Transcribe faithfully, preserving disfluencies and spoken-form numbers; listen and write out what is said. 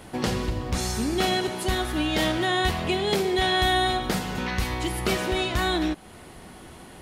He never tells me I'm not good enough, just gives me